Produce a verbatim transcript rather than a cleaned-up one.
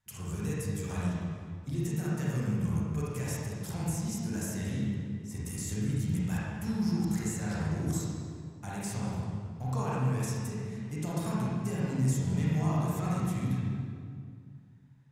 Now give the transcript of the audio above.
Notre vedette du rallye, il était intervenu dans le podcast trente-six de la série. C'était celui qui n'est pas toujours très sage en bourse. Alexandre, encore à l'université, est en train de terminer son mémoire de fin d'études.